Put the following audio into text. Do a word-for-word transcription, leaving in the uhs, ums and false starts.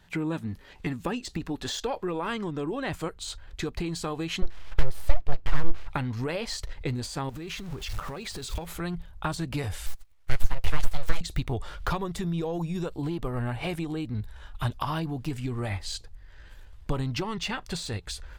Chapter eleven invites people to stop relying on their own efforts to obtain salvation and simply come and rest in the salvation which Christ is offering as a gift. Christ invites people, "Come unto me, all you that labour and are heavy laden, and I will give you rest." But in John chapter six,